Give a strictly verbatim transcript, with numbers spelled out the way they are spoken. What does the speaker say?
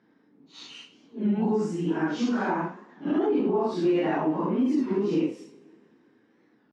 Ngozi and Chuka normally work together on community projects.